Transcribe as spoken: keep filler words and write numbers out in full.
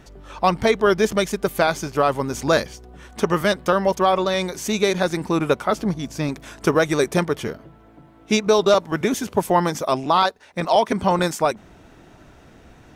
On paper, this makes it the fastest drive on this list. To prevent thermal throttling, Seagate has included a custom heatsink to regulate temperature. Heat buildup reduces performance a lot in all components like